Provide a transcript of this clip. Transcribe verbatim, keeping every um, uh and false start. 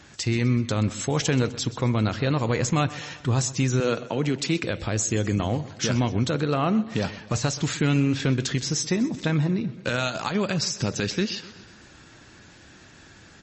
Themen dann vorstellen. Dazu kommen wir nachher noch. Aber erstmal, du hast diese Audiothek-App, heißt sie ja genau, schon ja. mal runtergeladen. Ja. Was hast du für ein, für ein Betriebssystem auf deinem Handy? Äh, iOS tatsächlich.